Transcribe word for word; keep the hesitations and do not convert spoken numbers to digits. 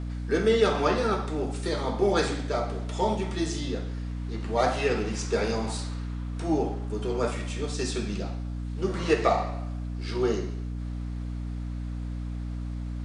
Le meilleur moyen pour faire un bon résultat, pour prendre du plaisir et pour acquérir de l'expérience pour vos tournois futurs, c'est celui-là. N'oubliez pas, jouez